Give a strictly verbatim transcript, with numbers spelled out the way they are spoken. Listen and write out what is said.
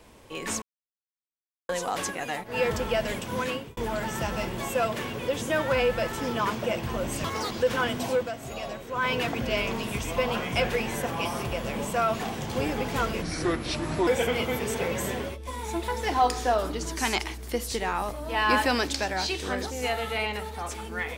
really well together. We are together twenty-four seven, so there's no way but to not get closer. Living on a tour bus together, flying every day, I mean, you're spending every second together. So we have become such close-knit sisters. Sometimes it helps though, just to kind of fist it out. Yeah. You feel much better afterwards. She punched me the other day and it felt great.